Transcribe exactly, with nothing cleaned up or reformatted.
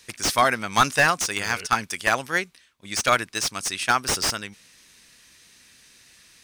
Take the Sfardim a month out, so you have time to calibrate. Or you start at this Motzei Shabbos or Sunday.